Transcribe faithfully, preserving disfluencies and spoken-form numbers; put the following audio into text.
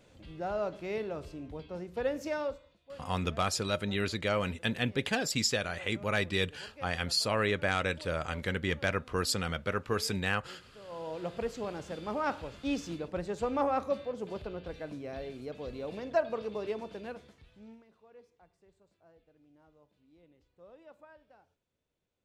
Dado que los impuestos diferenciados on the bus eleven years ago, and, and, and because he said, I hate what I did, I, I'm sorry about it, uh, I'm going to be a better person, I'm a better person now. Los precios van a ser más bajos. Y si los precios son más bajos, por supuesto nuestra calidad de vida podría aumentar porque podríamos tener mejores accesos a determinados bienes. Todavía falta